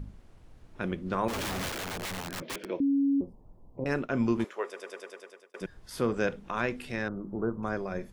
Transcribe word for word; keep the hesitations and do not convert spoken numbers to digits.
I'm acknowledging difficult, and I'm moving towards it so that I can live my life